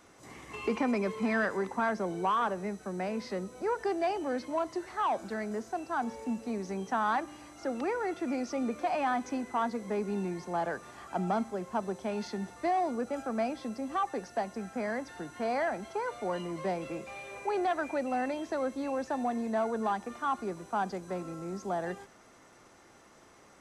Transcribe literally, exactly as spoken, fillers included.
Becoming a parent requires a lot of information. Your good neighbors want to help during this sometimes confusing time. So we're introducing the K A I T Project Baby Newsletter, a monthly publication filled with information to help expecting parents prepare and care for a new baby. We never quit learning, so if you or someone you know would like a copy of the Project Baby Newsletter,